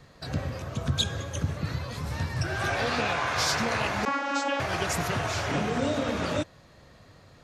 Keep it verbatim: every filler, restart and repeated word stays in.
Strong. Gets the finish.